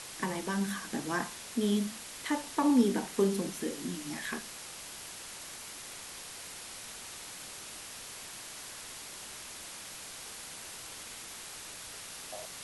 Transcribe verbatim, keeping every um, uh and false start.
อะไรบ้างคะแบบว่ามีถ้าต้องมีแบบคนส่งเสริมอย่างเงี้ยค่ะ